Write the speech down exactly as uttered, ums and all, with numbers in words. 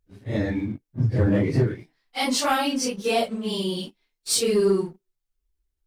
and their negativity. And trying to get me to